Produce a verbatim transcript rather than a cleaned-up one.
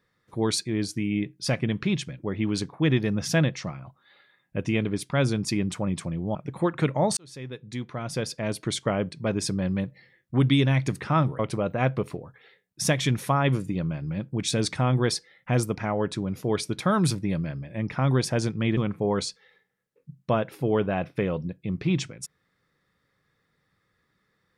Of course, it is the second impeachment, where he was acquitted in the Senate trial at the end of his presidency in twenty twenty-one. The court could also say that due process as prescribed by this amendment would be an act of Congress. I talked about that before. Section five of the amendment, which says Congress has the power to enforce the terms of the amendment, and Congress hasn't made it to enforce but for that failed impeachment.